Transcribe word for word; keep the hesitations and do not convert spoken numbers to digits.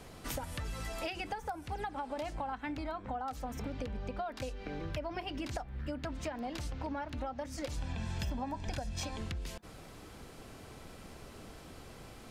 यह गीत संपूर्ण भाव में कलाहांडीर कला संस्कृति भित्तिक अटे एवं यह गीत यूट्यूब चैनल कुमार ब्रदर्स शुभमुक्ति कर।